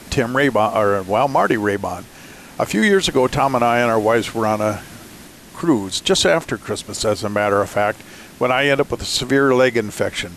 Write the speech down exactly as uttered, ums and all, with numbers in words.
Tim Raybon, or well, Marty Raybon. A few years ago, Tom and I and our wives were on a cruise just after Christmas, as a matter of fact, when I ended up with a severe leg infection.